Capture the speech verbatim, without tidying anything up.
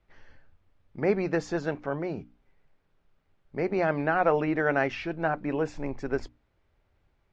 Maybe this isn't for me. Maybe I'm not a leader and I should not be listening to this